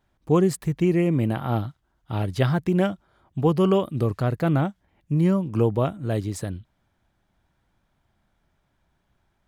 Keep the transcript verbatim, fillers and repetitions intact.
ᱯᱚᱨᱤᱥᱛᱷᱤᱛᱤ ᱨᱮ ᱢᱮᱱᱟᱜᱼᱟ ᱟᱨ ᱡᱟᱦᱟᱸ ᱛᱤᱱᱟᱹᱜ ᱵᱚᱫᱚᱞᱚᱜ ᱫᱚᱨᱠᱟᱨ ᱠᱟᱱᱟ ᱱᱤᱭᱟᱹ ᱜᱞᱳᱵᱟᱞᱟᱭᱡᱮᱥᱚᱱ